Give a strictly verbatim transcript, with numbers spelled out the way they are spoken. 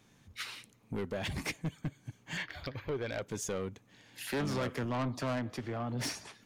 We're back with an episode. Feels like a long time, to be honest.